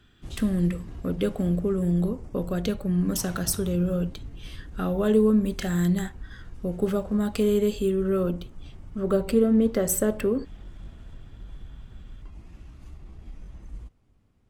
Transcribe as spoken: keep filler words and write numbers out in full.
Ttundu odde ku nkulungo okwate ku Musa Kasule Road. Awo waliwo mmita ana okuva ku Makerere Hill Road. Vuga kilomita ssatu